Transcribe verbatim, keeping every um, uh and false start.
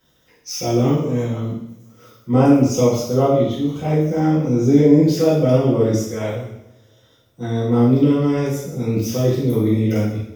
سلام ام، من سابسکرایب یوتیوب خریدم، زیر نیم ساعت برام واریز کرده. ممنونم از سایت نوین ایرانی.